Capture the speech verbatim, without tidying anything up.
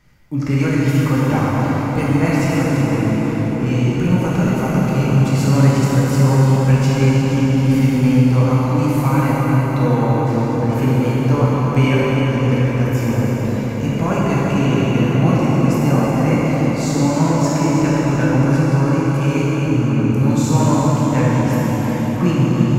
Ulteriori difficoltà per diversi fattori. Il primo fattore è il fatto che non ci sono registrazioni precedenti di riferimento a cui fare appunto riferimento per l'interpretazione, e poi perché molte di queste opere sono scritte appunto da compositori che non sono chitarristi, quindi